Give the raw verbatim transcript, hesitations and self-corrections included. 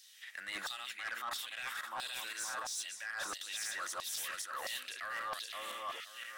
And the economy might have been bad places and bad places, and